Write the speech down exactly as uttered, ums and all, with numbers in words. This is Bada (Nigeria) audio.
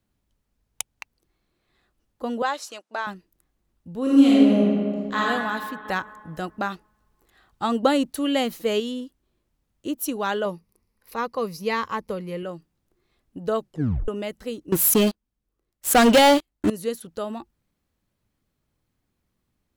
Kongo ashin kpa bunye arewa fita dan kpa ogbon itule feyi itiwalo fako via atolielo do kilometri nsien sange nzue sutomo.